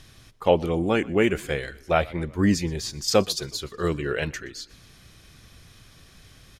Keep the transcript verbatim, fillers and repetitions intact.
called it a lightweight affair lacking the breeziness and substance of earlier entries.